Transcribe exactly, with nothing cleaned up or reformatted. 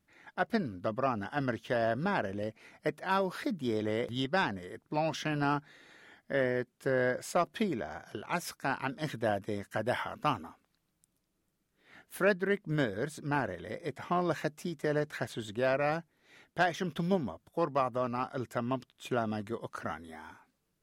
أبن دبرانا أمريكا مارلة ات أو خديلة يباني ات بلانشنا ات صابيلا العسقة عم إخدادي قدها طانا. فريدريك ميرز مارلة ات هال ختيتة تخصص جارة باشم تموما بقرب بعضانا التممت سلامة أوكرانيا.